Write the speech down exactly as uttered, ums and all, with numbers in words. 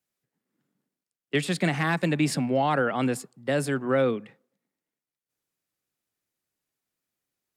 There's just going to happen to be some water on this desert road.